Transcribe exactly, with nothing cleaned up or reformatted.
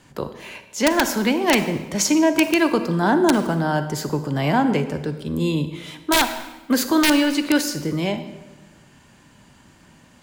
と。じゃあそれ以外で私ができること何なのかなってすごく悩んでいた時に、まあ息子の幼児教室でね、